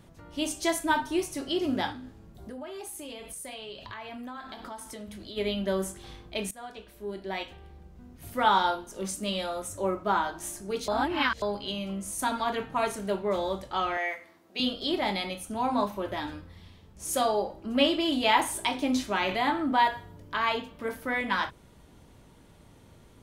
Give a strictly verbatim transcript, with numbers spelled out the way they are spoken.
He's just not used to eating them. The way I see it, say, I am not accustomed to eating those exotic food like frogs or snails or bugs, which now in some other parts of the world are being eaten and it's normal for them. So maybe yes, I can try them, but I prefer not.